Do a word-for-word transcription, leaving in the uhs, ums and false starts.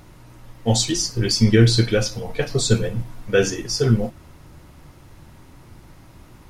En Suisse, le single se classe pendant quatre semaines, basé seulement.